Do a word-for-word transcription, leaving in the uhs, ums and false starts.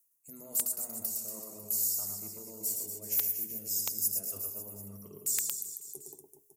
In most common circles, some people also watch videos instead of following rules.